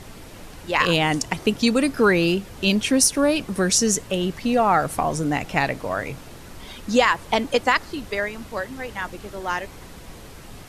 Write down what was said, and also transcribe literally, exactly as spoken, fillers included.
Yeah. And I think you would agree, interest rate versus A P R falls in that category. Yes. And it's actually very important right now because a lot of